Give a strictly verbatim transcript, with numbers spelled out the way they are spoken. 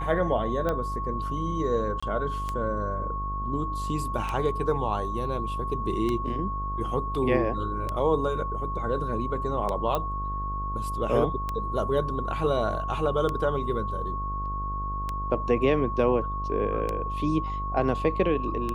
حاجة معينة، بس كان في آه، مش عارف آه، بلو تشيز بحاجة كده معينة، مش فاكر بإيه. امم. بيحطوا ياه. اه آه والله، لا بيحطوا حاجات غريبة كده على بعض، بس تبقى حلوة اه. جدا. لا بجد، من أحلى أحلى بلد بتعمل جبن تقريبا. طب ده جامد دوت، آه، في انا فاكر